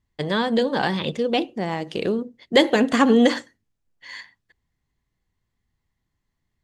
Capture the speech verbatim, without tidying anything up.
Nó đứng ở hạng thứ bét là kiểu đến quan tâm đó.